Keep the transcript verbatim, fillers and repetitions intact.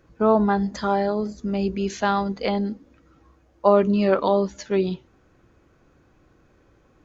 Roman tiles may be found in or near all three.